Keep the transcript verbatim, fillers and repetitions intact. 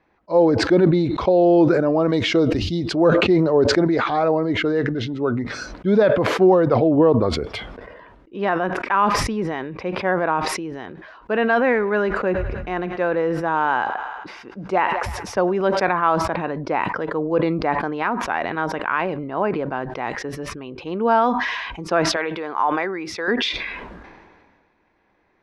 oh, it's going to be cold and I want to make sure that the heat's working, or it's going to be hot, I want to make sure the air conditioning's working. Do that before the whole world does it. Yeah, that's off season. Take care of it off season. But another really quick anecdote is uh, decks. So we looked at a house that had a deck, like a wooden deck on the outside. And I was like, I have no idea about decks. Is this maintained well? And so I started doing all my research.